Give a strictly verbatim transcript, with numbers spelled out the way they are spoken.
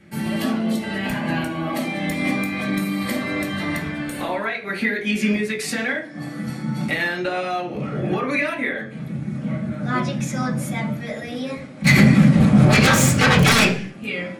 All right, we're here at Easy Music Center, and uh, what do we got here? Logic sold separately. What else do we got here?